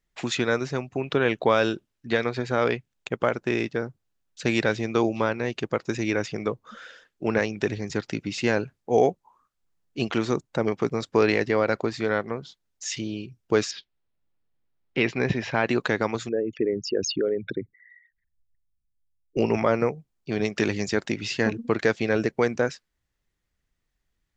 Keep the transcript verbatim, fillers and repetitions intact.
fusionándose a un punto en el cual ya no se sabe qué parte de ella seguirá siendo humana y qué parte seguirá siendo una inteligencia artificial. O incluso también pues nos podría llevar a cuestionarnos si pues es necesario que hagamos una diferenciación entre un humano y una inteligencia artificial, porque a final de cuentas